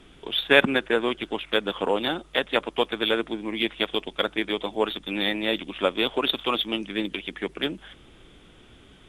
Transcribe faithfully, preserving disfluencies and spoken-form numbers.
σέρνεται εδώ και είκοσι πέντε χρόνια, έτσι από τότε δηλαδή που δημιουργήθηκε αυτό το κρατήδιο όταν χώρισε από την ενιαία Ιουγκοσλαβία, χωρίς αυτό να σημαίνει ότι δεν υπήρχε πιο πριν.